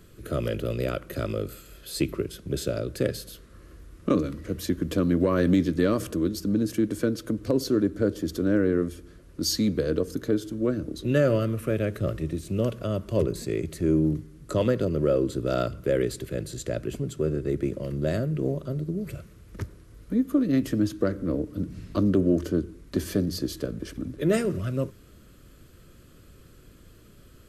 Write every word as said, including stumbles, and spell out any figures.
comment on the outcome of secret missile tests. Well, then, perhaps you could tell me why immediately afterwards the Ministry of Defence compulsorily purchased an area of the seabed off the coast of Wales. No, I'm afraid I can't. It is not our policy to comment on the roles of our various defence establishments, whether they be on land or under the water. Are you calling H M S Bracknell an underwater defence establishment? No, I'm not.